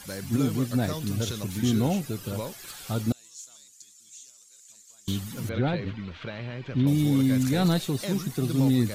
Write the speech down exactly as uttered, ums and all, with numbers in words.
Bij Bleumer Accountants en Adviseurs. Одна из самых ведущих в Java. И я начал слушать, разумеется,